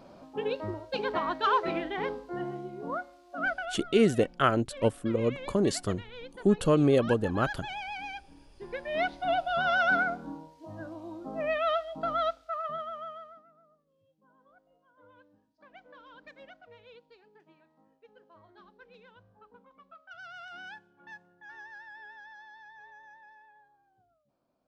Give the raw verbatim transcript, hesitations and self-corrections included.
She is the aunt of Lord Coniston, who told me about the matter.